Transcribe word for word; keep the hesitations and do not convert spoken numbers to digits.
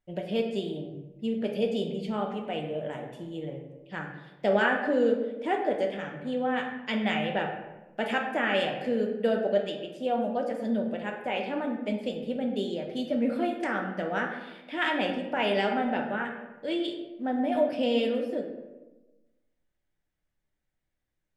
เป็นประเทศจีนพี่ประเทศจีนพี่ชอบพี่ไปเยอะหลายที่เลยค่ะแต่ว่าคือถ้าเกิดจะถามพี่ว่าอันไหนแบบประทับใจอ่ะคือโดยปกติไปเที่ยวมันก็จะสนุกประทับใจถ้ามันเป็นสิ่งที่มันดีอ่ะพี่จะไม่ค่อยจำแต่ว่าถ้าอันไหนที่ไปแล้วมันแบบว่าเอ้ยมันไม่โอเครู้สึก